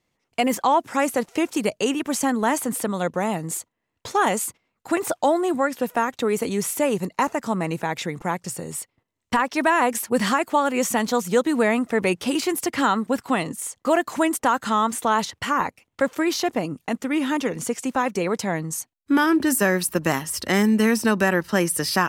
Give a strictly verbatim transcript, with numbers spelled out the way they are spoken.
And is all priced at fifty to eighty percent less than similar brands. Plus, Quince only works with factories that use safe and ethical manufacturing practices. Pack your bags with high-quality essentials you'll be wearing for vacations to come with Quince. Go to quince.com slash pack for free shipping and three sixty-five day returns. Mom deserves the best, and there's no better place to shop